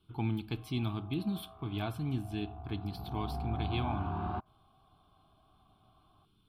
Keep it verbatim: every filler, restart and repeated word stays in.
комунікаційного бізнесу пов'язані з Придністровським регіоном.